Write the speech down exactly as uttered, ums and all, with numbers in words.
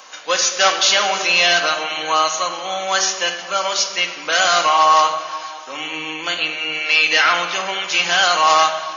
واستغشوا ثيابهم وأصروا واستكبروا استكبارا ثم إني دعوتهم جهارا